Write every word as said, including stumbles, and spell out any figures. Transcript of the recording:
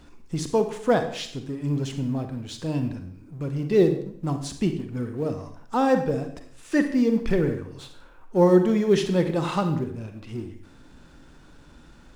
He spoke French that the Englishman might understand him, but he did not speak it very well. "I bet fifty imperials, or do you wish to make it a hundred?" added he.